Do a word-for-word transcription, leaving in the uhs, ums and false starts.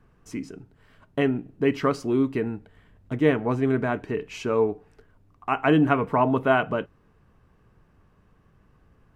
season. And they trust Luke, and again, wasn't even a bad pitch. So I, I didn't have a problem with that, but